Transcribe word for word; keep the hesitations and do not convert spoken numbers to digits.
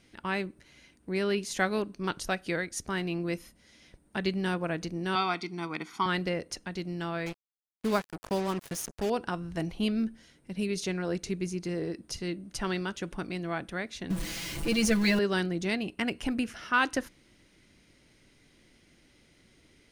I really struggled, much like you're explaining, with I didn't know what I didn't know. I didn't know where to find it. I didn't know who I could call on for support other than him, and he was generally too busy to, to tell me much or point me in the right direction. It is a really lonely journey, and it can be hard to